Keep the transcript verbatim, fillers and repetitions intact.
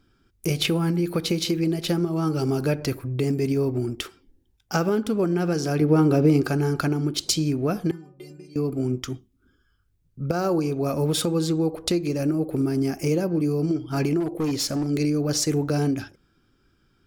Ekiwandiiko ky'ekibiina ky'amawanga amagatte ku ddembe ly'obuntu. Abantu bonna bazaalibwa nga benkanankana mu kitiibwa ne mu ddembe ly'obuntu. Baaweebwa obusobozi bw'okutegeera n'okumanya era buli omu alina okweyisa mu ngeri y'obwasseruganda.